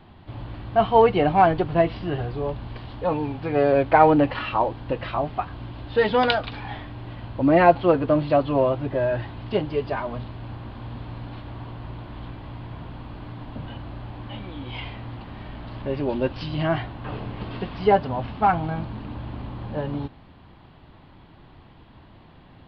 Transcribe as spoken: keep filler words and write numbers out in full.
那厚一点的话呢，就不太适合说用这个高温的烤的烤法。所以说呢，我们要做一个东西叫做这个间接加温。哎，这是我们的鸡哈，这鸡要怎么放呢？呃，你。